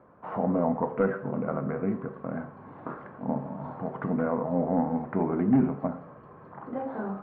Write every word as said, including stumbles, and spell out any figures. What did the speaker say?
formé en cortège pour aller à la mairie, puis après on, on retournait, on, on retournait à l'église après. D'accord.